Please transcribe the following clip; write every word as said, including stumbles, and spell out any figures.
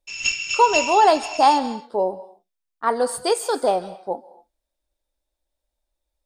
Come vola il tempo! Allo stesso tempo.